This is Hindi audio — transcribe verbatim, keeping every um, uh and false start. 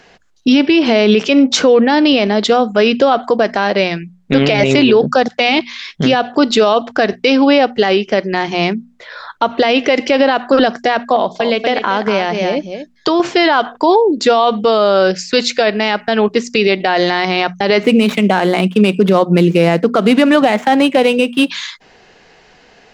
ये भी है, लेकिन छोड़ना नहीं है ना जॉब, वही तो आपको बता रहे हैं। तो हम्म, नहीं कैसे वो तो। लोग करते हैं कि हम्म। आपको जॉब करते हुए अप्लाई करना है। अप्लाई करके अगर आपको लगता है आपका ऑफर ऑफर लेटर आ लेटर आ गया गया है, है। तो फिर आपको जॉब स्विच करना है, अपना नोटिस पीरियड डालना है, अपना रेजिग्नेशन डालना है कि मेरे को जॉब मिल गया है। तो कभी भी हम लोग ऐसा नहीं करेंगे कि